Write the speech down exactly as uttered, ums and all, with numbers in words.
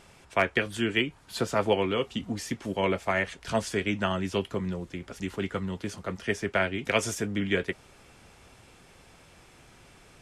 faire perdurer ce savoir-là, puis aussi pouvoir le faire transférer dans les autres communautés, parce que des fois, les communautés sont comme très séparées grâce à cette bibliothèque.